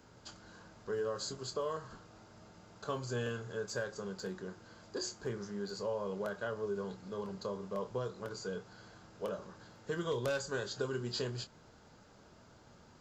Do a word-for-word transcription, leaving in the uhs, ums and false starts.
Rated R Superstar comes in and attacks Undertaker. This pay-per-view is just all out of whack. I really don't know what I'm talking about, but like I said, whatever. Here we go, last match, W W E Championship.